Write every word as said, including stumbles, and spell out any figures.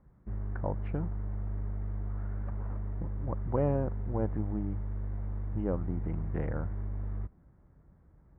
culture. Where where do we we are leaving there?